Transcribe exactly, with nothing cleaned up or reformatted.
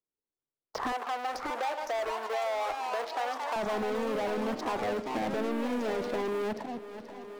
تنها مصیبت در اینجا داشتن توانایی برای متقاعد کردن نیمی از جمعیت است.